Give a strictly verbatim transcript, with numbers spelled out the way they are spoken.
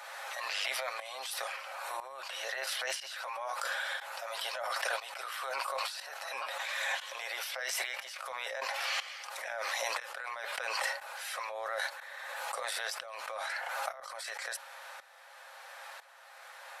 En liewe mense, hoe die Here het vleisies gemaak, dan moet jy nou agter 'n mikrofoon kom sit en en hierdie vleisreekies kom hier in. Um, en dit bring my punt vanmôre. Kom ons wees dankbaar. Ag, ons het